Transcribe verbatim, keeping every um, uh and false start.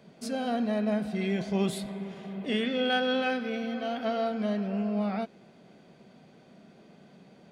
الإنسان لفي خسر إلا الذين آمنوا